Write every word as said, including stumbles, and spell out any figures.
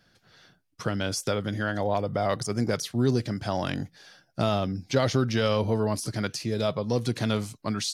premise that I've been hearing a lot about, because I think that's really compelling. Um, Josh or Joe, whoever wants to kind of tee it up, I'd love to kind of under,